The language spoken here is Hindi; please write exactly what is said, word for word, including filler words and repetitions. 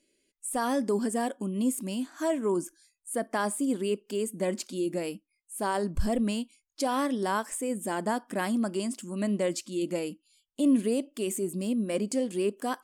साल दो हज़ार उन्नीस में हर रोज सतासी रेप केस दर्ज किए गए। साल भर में चार लाख से ज्यादा क्राइम अगेंस्ट वुमेन दर्ज किए गए। इन रेप केसेस में मैरिटल रेप का